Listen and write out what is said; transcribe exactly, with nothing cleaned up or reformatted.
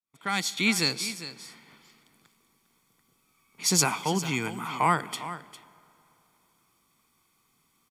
Christ Jesus. He says, I hold you in my heart.